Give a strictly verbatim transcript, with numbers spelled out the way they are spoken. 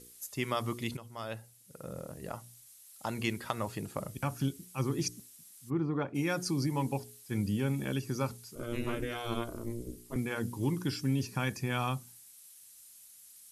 das Thema wirklich nochmal äh, ja, angehen kann auf jeden Fall. Ja, also ich würde sogar eher zu Simon Boch tendieren, ehrlich gesagt, äh, mhm. weil der ähm, von der Grundgeschwindigkeit her